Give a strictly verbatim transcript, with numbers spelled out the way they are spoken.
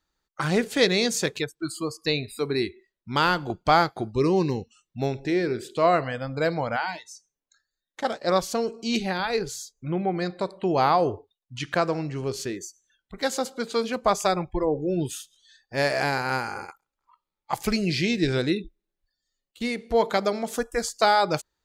a referência que as pessoas têm sobre Mago, Paco, Bruno, Monteiro, Stormer, André Moraes, cara, elas são irreais no momento atual de cada um de vocês. Porque essas pessoas já passaram por alguns é, afligires ali, que, pô, cada uma foi testada,